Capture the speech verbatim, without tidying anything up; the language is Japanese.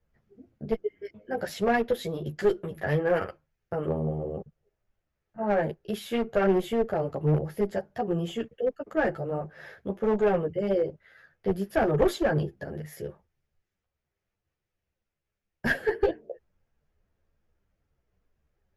で、なんか姉妹都市に行くみたいな、あのーはい、いっしゅうかん、にしゅうかんかもう忘れちゃった、多分に週、とおかくらいかな、のプログラムで、で、実はあの、ロシアに行ったんですよ。